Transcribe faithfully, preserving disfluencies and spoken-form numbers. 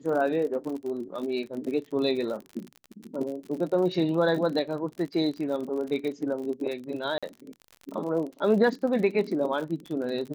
বছর আগে যখন কোল- আমি এখান থেকে চলে গেলাম, মানে তোকে তো আমি শেষবার একবার দেখা করতে চেয়েছিলাম, তোকে ডেকেছিলাম যে তুই একদিন আয়। আমরা আমি জাস্ট তোকে ডেকেছিলাম, আর কিচ্ছু না।